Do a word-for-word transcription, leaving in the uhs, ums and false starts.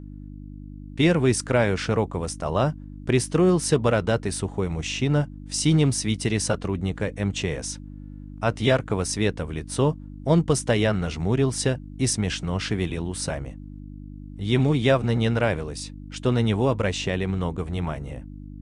Первый с краю широкого стола пристроился бородатый сухой мужчина в синем свитере сотрудника эм че эс. От яркого света в лицо он постоянно жмурился и смешно шевелил усами. Ему явно не нравилось, что на него обращали много внимания.